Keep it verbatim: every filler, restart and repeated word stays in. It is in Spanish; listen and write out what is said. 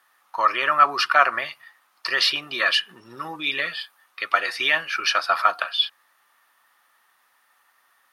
corrieron a buscarme tres indias núbiles que parecían sus azafatas.